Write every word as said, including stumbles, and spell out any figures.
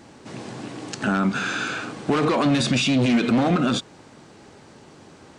Um, what I've got on this machine here at the moment is